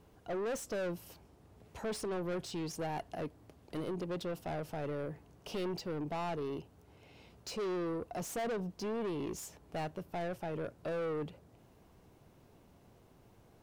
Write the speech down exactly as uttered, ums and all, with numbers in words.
a list of personal virtues that a, an individual firefighter came to embody to a set of duties that the firefighter owed